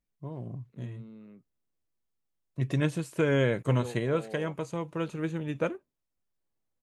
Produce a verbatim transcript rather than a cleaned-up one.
Oh, ok. Mm, ¿Y tienes este conocidos que hayan pero pasado por el servicio militar?